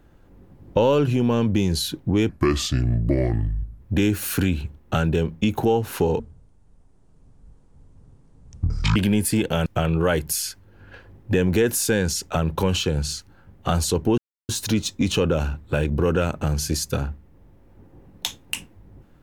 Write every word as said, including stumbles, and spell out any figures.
All human beings wey person born dey free and dem equal for dignity and, and rights. Dem get sense and conscience and suppose treat each other like brother and sister.